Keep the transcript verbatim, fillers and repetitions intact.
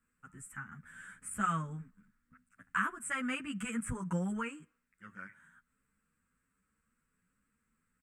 at this time. So I would say maybe get into a goal weight. Okay.